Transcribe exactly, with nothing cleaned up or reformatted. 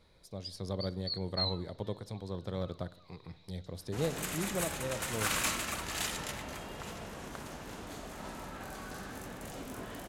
snaží sa zabrať nejakému vrahovi. A potom, keď som pozeral trailer, tak mm, nie, proste nie, nič ma na to nenapnul.